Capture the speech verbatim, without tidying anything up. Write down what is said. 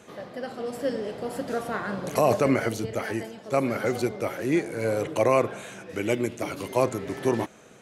كده خلاص الايقاف اترفع عنه. اه تم حفظ التحقيق، تم حفظ التحقيق. آه القرار بلجنه تحقيقات الدكتور